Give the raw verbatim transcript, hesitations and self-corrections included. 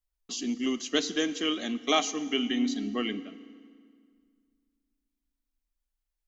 which includes residential and classroom buildings in Burlington.